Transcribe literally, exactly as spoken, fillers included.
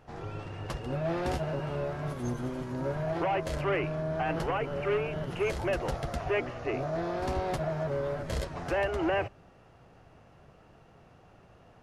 Right three, and right three, keep middle, sixty. Then left.